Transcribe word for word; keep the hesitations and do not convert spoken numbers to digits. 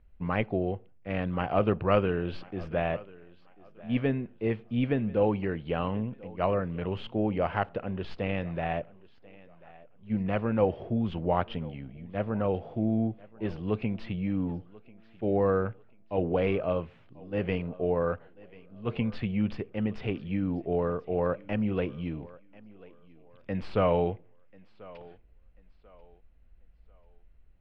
Michael and my other brothers is that even if even though you're young and y'all are in middle school, y'all have to understand that you never know who's watching you. You never know who is looking to you for a way of living, or looking to you to imitate you or or emulate you. And so